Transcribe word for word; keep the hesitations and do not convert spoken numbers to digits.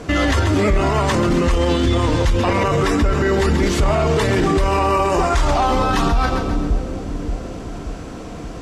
No, no, no. I'm not gonna tell me what you saw, baby.